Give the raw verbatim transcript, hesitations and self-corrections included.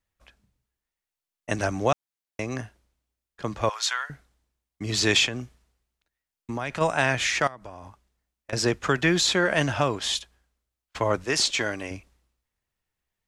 And I'm welcoming composer, musician, Michael Ash Sharbaugh as a producer and host for this journey